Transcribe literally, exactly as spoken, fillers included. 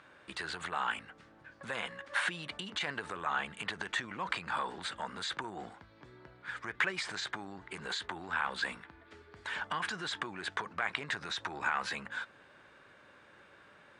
meters of line. Then feed each end of the line into the two locking holes on the spool. Replace the spool in the spool housing. After the spool is put back into the spool housing,